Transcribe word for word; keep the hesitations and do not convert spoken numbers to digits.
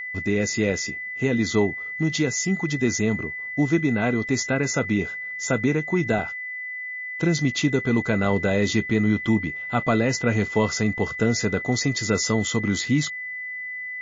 D S S, realizou, no dia cinco de dezembro, o webinário Testar é Saber, Saber é Cuidar. Transmitida pelo canal da E G P no YouTube, a palestra reforça a importância da conscientização sobre os riscos